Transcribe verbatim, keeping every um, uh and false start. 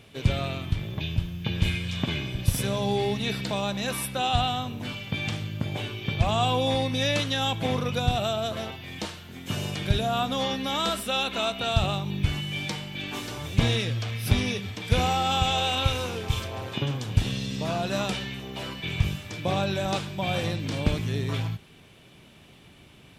беда. Все у них по местам, а у меня пурга. Глянул назад, а там нифига. Болят, болят мои ноги.